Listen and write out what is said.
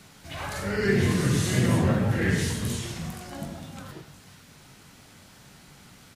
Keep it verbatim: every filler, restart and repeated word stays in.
Eis o Senhor Cristo.